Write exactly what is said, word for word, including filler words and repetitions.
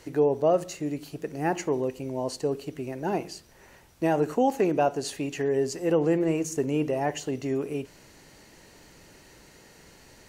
to go above two to keep it natural looking while still keeping it nice. Now the cool thing about this feature is it eliminates the need to actually do a